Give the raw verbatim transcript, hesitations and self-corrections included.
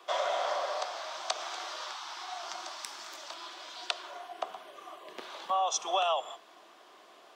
Master well.